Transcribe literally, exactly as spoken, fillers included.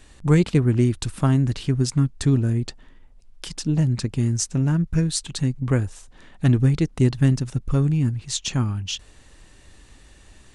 Greatly relieved to find that he was not too late, Kit leant against the lamp-post to take breath, and waited the advent of the pony and his charge.